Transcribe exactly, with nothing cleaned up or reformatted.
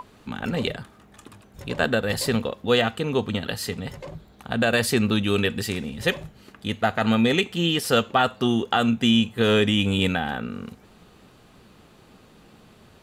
Mana ya? Kita ada resin kok. Gue yakin gue punya resin ya. Ada resin tujuh unit di sini. Sip. Kita akan memiliki sepatu anti kedinginan.